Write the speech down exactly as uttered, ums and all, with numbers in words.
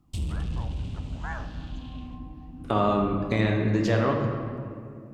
Um, and the general?